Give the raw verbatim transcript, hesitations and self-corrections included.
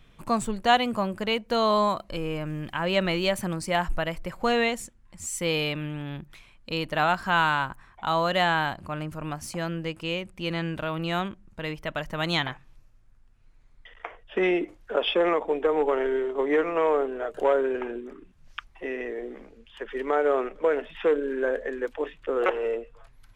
consultar en concreto, eh, había medidas anunciadas para este jueves, se eh, trabaja ahora con la información de que tienen reunión prevista para esta mañana. Sí, ayer nos juntamos con el gobierno en la cual eh, se firmaron, bueno, se hizo el, el depósito de,